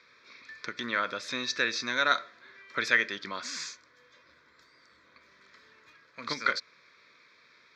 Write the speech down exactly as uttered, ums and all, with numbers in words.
時には脱線したりしながら掘り下げていきます。今回